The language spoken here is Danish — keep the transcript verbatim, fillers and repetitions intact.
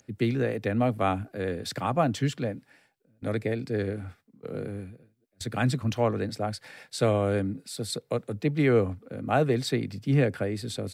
et billede af, at Danmark var øh, skrappere end Tyskland, når det galt øh, øh, altså grænsekontrol og den slags. Så, øh, så, så, og, og det bliver jo meget velset i de her kredse, så